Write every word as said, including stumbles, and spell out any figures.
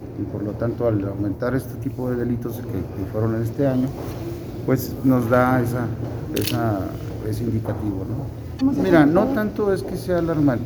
y por lo tanto al aumentar este tipo de delitos que, que fueron en este año, pues nos da esa, esa, ese indicativo, ¿no? Mira, no tanto es que sea alarmante.